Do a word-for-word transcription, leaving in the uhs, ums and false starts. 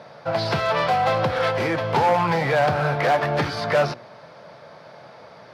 И помню я, как ты сказал.